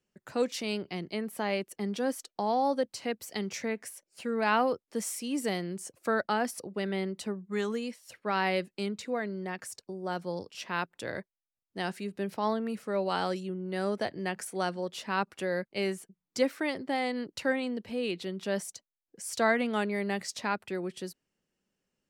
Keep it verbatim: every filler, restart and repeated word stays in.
coaching and insights and just all the tips and tricks throughout the seasons for us women to really thrive into our next level chapter. Now, if you've been following me for a while, you know that next level chapter is different than turning the page and just starting on your next chapter, which is